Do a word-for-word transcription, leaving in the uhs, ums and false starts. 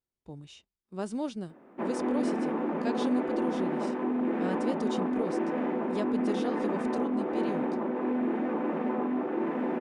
помощь. Возможно, вы спросите, как же мы подружились? А ответ очень прост. Я поддержал его в трудный период.